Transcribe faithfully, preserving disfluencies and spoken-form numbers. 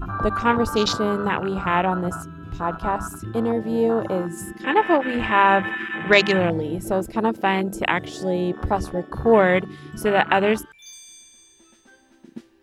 the conversation that we had on this podcast interview is kind of what we have regularly. So it's kind of fun to actually press record so that others